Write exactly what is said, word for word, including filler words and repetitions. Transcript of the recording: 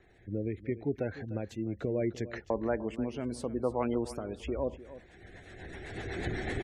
W Nowych Piekutach Maciej Mikołajczyk. Odległość możemy sobie dowolnie ustawiać i od